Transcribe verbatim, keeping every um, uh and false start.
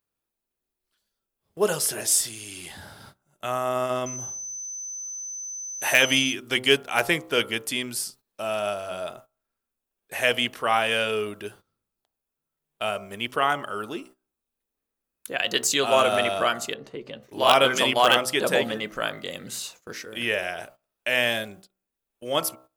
What else did I see? Um, heavy, the good, I think the good teams, uh, heavy prio'd uh, mini prime early. Yeah, I did see a lot of uh, mini primes getting taken. A lot, lot of mini a lot primes of get double taken. Mini prime games for sure. Yeah, and once